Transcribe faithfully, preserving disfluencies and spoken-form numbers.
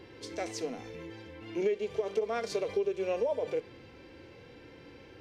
stazionari. Lunedì quattro marzo la coda di una nuova